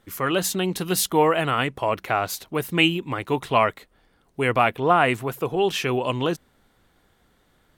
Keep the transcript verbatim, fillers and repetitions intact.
For listening to the Score N I podcast with me, Michael Clark. We're back live with the whole show on Liz.